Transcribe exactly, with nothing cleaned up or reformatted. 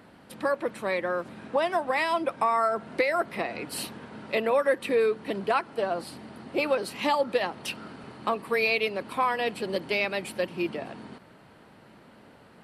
Perpetrator went around our barricades in order to conduct this. He was hell-bent on creating the carnage and the damage that he did.